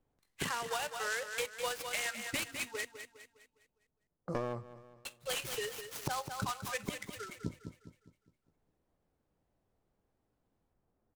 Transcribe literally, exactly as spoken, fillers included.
However, it was ambiguous uh. places, self-contradictory.